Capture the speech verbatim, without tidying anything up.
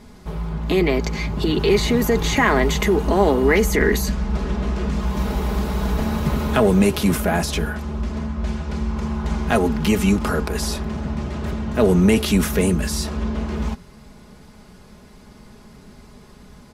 In it, he issues a challenge to all racers. I will make you faster. I will give you purpose. I will make you famous.